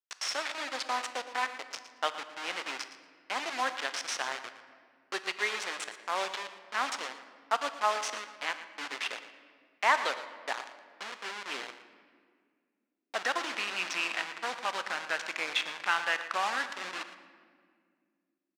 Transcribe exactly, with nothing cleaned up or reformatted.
socially responsible practice, helping communities, and a more just society. With degrees in psychology, counseling, public policy, and leadership. Adler dot E D U. A W B E T and ProPublica investigation found that guards in the